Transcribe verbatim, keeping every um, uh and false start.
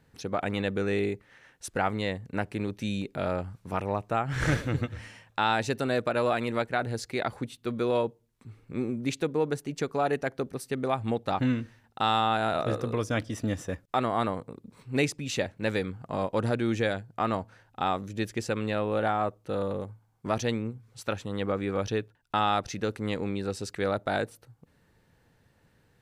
třeba ani nebyly správně nakynutý uh, varlata a že to nevypadalo ani dvakrát hezky a chuť to bylo, když to bylo bez té čokolády, tak to prostě byla hmota. Hmm. A, Takže to bylo z nějaký směsi. Ano, ano, nejspíše, nevím, odhaduju, že ano. A vždycky jsem měl rád uh, vaření, strašně mě baví vařit a přítelkyně umí zase skvěle péct.